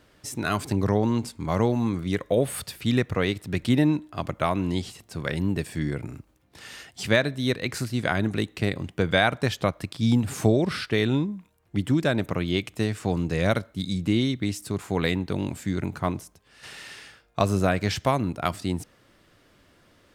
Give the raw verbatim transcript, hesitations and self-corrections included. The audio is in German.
auf den Grund, warum wir oft viele Projekte beginnen, aber dann nicht zu Ende führen. Ich werde dir exklusive Einblicke und bewährte Strategien vorstellen, wie du deine Projekte von der die Idee bis zur Vollendung führen kannst. Also sei gespannt auf die